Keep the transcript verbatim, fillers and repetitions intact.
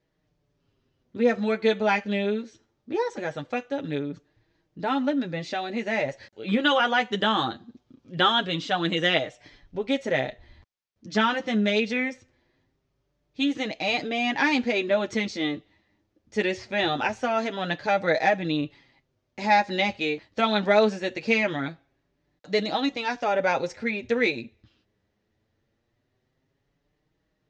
We have more good black news. We also got some fucked up news. Don Lemon been showing his ass. You know I like the Don. Don been showing his ass. We'll get to that. Jonathan Majors. He's an Ant-Man. I ain't paid no attention to this film. I saw him on the cover of Ebony, half naked, throwing roses at the camera. Then the only thing I thought about was Creed three.